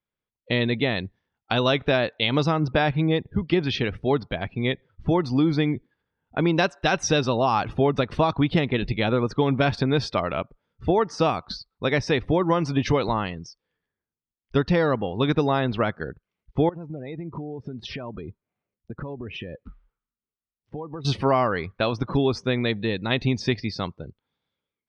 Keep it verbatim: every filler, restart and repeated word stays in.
And again, I like that Amazon's backing it. Who gives a shit if Ford's backing it? Ford's losing. I mean, that's that says a lot. Ford's like, fuck, we can't get it together. Let's go invest in this startup. Ford sucks. Like I say, Ford runs the Detroit Lions. They're terrible. Look at the Lions' record. Ford hasn't done anything cool since Shelby. The Cobra shit. Ford versus Ferrari. That was the coolest thing they did. nineteen sixty something.